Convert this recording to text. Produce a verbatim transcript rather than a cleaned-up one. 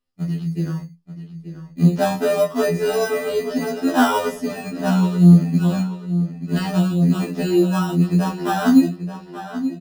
Então pela coisa eu dormi muito natural, assim, não, não, não, não, não tenho nada, não, não, não.